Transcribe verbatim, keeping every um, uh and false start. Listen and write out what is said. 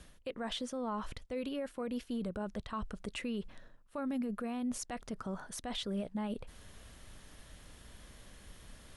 It rushes aloft thirty or forty feet above the top of the tree, forming a grand spectacle, especially at night.